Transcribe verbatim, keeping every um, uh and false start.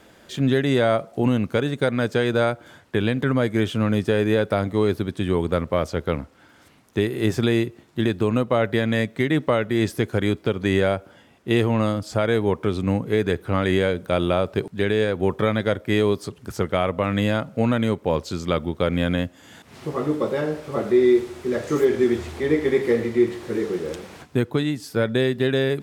ਜਿਹੜੀ ਆ ਉਹਨੂੰ ਇਨਕਰੇਜ ਕਰਨਾ ਚਾਹੀਦਾ, ਟੈਲੈਂਟਡ ਮਾਈਗ੍ਰੇਸ਼ਨ ਹੋਣੀ ਚਾਹੀਦੀ ਹੈ ਤਾਂ ਕਿ ਉਹ ਇਸ ਵਿੱਚ ਯੋਗਦਾਨ ਪਾ ਸਕਣ। ਅਤੇ ਇਸ ਲਈ ਜਿਹੜੀ ਦੋਨੋਂ ਪਾਰਟੀਆਂ ਨੇ, ਕਿਹੜੀ ਪਾਰਟੀ ਇਸ 'ਤੇ ਖਰੀ ਉਤਰਦੀ ਆ, ਇਹ ਹੁਣ ਸਾਰੇ ਵੋਟਰਸ ਨੂੰ ਇਹ ਦੇਖਣ ਵਾਲੀ ਆ ਗੱਲ ਆ। ਅਤੇ ਜਿਹੜੇ ਵੋਟਰਾਂ ਨੇ ਕਰਕੇ ਉਹ ਸਰਕਾਰ ਬਣਨੀ ਆ, ਉਹਨਾਂ ਨੇ ਉਹ ਪਾਲਿਸੀਜ਼ ਲਾਗੂ ਕਰਨੀਆਂ ਨੇ। ਤੁਹਾਨੂੰ ਪਤਾ ਹੈ ਤੁਹਾਡੇ ਇਲੈਕਟੋਰੇਟ ਦੇ ਵਿੱਚ ਕਿਹੜੇ ਕਿਹੜੇ ਕੈਂਡੀਡੇਟ ਖੜੇ ਹੋਏ ਆ? ਦੇਖੋ ਜੀ, ਸਾਡੇ ਜਿਹੜੇ